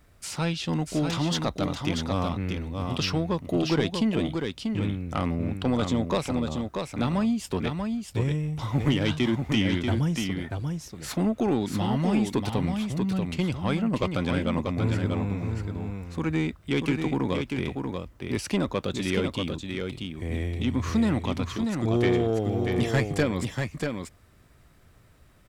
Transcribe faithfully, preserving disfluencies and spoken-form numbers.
最初のこう楽しかったなっていうのが本当小学校ぐらい近所にあの友達のお母さんが生イーストでパンを焼いてるっていうその頃生イーストって多分そんなに手に入らなかったんじゃないかなと思うんですけどそれで焼いてるところがあってで好きな形で焼いていいよ自分船の形を作って焼いたの